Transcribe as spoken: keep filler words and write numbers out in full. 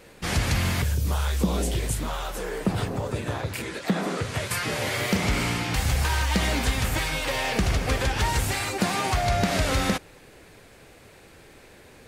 My voice gets smothered, more than I could ever explain. I am defeated without a single word.